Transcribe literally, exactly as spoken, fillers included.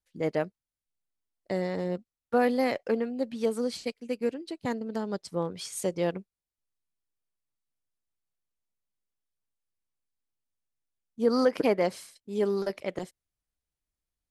Ee, Böyle önümde bir yazılı şekilde görünce kendimi daha motive olmuş hissediyorum. Yıllık hedef, yıllık hedef.